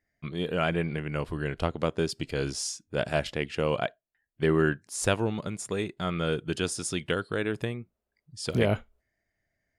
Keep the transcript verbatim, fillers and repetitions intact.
I didn't even know if we were going to talk about this because that hashtag show, I, they were several months late on the, the Justice League Dark Rider thing. So yeah.